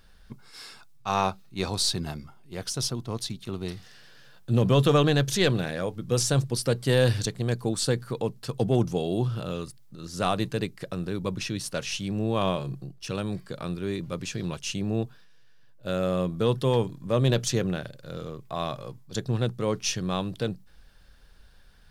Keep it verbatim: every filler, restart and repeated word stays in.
a jeho synem. Jak jste se u toho cítil vy? No, bylo to velmi nepříjemné. Jo? Byl jsem v podstatě, řekněme, kousek od obou dvou. Zády tedy k Andreji Babišovi staršímu a čelem k Andreji Babišovi mladšímu. Bylo to velmi nepříjemné. A řeknu hned proč. Mám ten